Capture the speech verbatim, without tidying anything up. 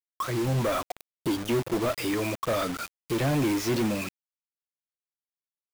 kayumba ejja okuba ey'omukaaga era ng'eziri mu